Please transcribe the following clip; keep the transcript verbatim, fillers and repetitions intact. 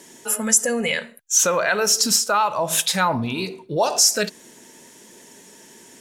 from Estonia. So Alice, to start off, tell me, what's that